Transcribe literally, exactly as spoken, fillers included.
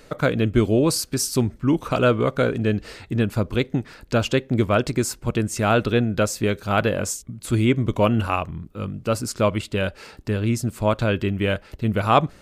in den Büros bis zum Blue-Collar-Worker in den, in den Fabriken, da steckt ein gewaltiges Potenzial drin, das wir gerade erst zu heben begonnen haben. Das ist, glaube ich, der, der Riesenvorteil, den wir, den wir haben.